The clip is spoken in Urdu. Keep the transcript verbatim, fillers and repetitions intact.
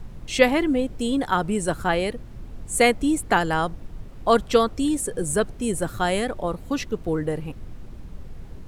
شہر میں تین آبی ذخائر، سینتیس تالاب اور چونتیس ضبطی ذخائر اور خشک پولڈر ہیں۔